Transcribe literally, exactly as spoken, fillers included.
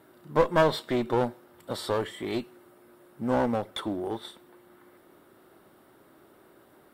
But most people associate normal tools